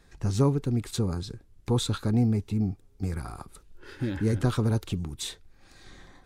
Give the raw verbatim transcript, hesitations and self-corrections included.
תעזוב את המקצוע הזה. פה שחקנים מתים מרעב. היא הייתה חברת קיבוץ.